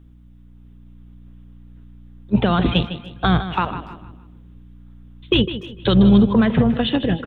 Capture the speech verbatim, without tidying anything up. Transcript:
Então, assim, ah, fala. Sim, todo mundo começa como faixa branca.